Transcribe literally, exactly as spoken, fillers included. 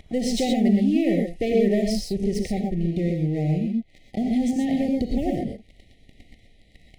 This gentleman here favored us with his company during the rain, and has not yet departed.